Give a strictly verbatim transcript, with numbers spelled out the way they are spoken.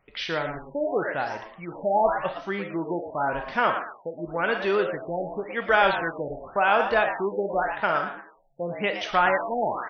Make sure on the folder side you have a free Google Cloud account. What you want to do is again hit your browser, go to cloud dot google dot com, and hit try it on.